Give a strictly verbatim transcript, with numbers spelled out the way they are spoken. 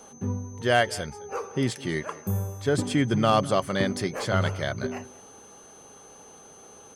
Jackson. He's cute. Just chewed the knobs off an antique china cabinet.